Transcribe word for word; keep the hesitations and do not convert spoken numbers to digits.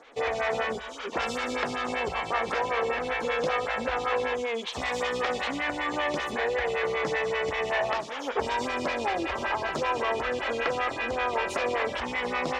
I'm gonna rip it up now, so